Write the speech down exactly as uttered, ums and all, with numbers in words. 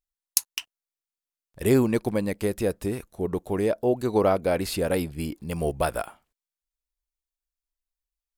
Rĩu nĩ kũmenyekete atĩ kũndũ kũrĩa ũngĩgũra ngari cia raithi nĩ Mombatha.